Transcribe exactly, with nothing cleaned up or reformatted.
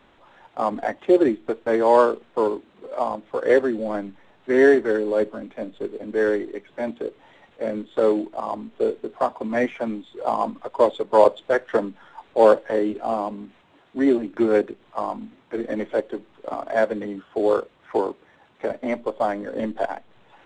um, activities, but they are for um, for everyone very, very labor-intensive and very expensive. And so um, the, the proclamations um, across a broad spectrum are a um, really good um, and effective uh, avenue for, for kind of amplifying your impact.